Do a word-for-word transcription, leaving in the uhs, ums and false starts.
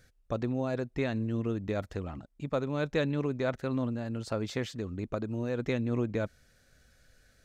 പതിമൂവായിരത്തി അഞ്ഞൂറ് വിദ്യാർത്ഥികളാണ്. ഈ പതിമൂവായിരത്തി അഞ്ഞൂറ് വിദ്യാർത്ഥികൾ എന്ന് പറഞ്ഞാൽ അതിനൊരു സവിശേഷതയുണ്ട്. ഈ പതിമൂവായിരത്തി അഞ്ഞൂറ് വിദ്യാർത്ഥി